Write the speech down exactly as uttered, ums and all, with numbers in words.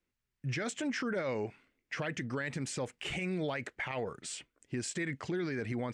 Justin Trudeau tried to grant himself king-like powers. He has stated clearly that he wants